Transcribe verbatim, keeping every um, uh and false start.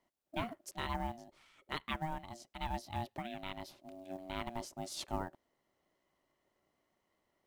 Yeah, it's not everyone. Not everyone is, and it was it was pretty unanimous, unanimously scored.